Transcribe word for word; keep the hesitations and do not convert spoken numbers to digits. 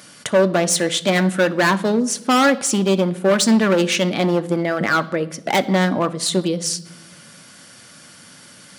told by Sir Stamford Raffles, far exceeded in force and duration any of the known outbreaks of Etna or Vesuvius.